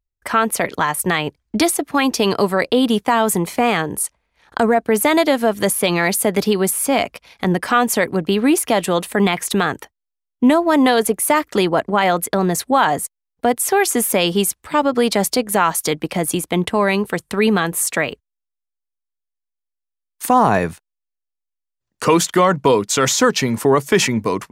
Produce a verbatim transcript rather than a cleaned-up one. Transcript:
concert last night, disappointing over eighty thousand fans. A representative of the singer said that he was sick and the concert would be rescheduled for next month. No one knows exactly what Wild's illness was, but sources say he's probably just exhausted because he's been touring for three months straight. five. Coast Guard boats are searching for a fishing boat